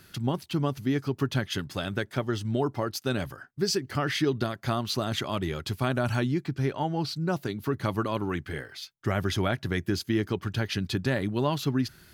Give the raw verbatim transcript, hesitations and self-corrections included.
month-to-month vehicle protection plan that covers more parts than ever. Visit carshield.com slash audio to find out how you could pay almost nothing for covered auto repairs. Drivers who activate this vehicle protection today will also receive